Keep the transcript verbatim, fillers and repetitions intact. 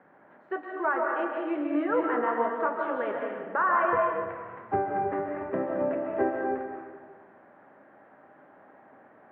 Subscribe if you're new, and I will talk to you later. Bye!